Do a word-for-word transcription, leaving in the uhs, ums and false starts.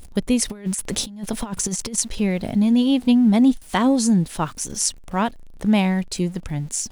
With these words, the king of the foxes disappeared, and in the evening many thousand foxes brought the mare to the prince.